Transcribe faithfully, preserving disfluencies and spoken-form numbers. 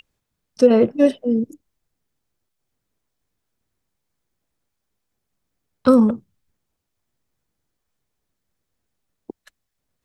对，就是嗯。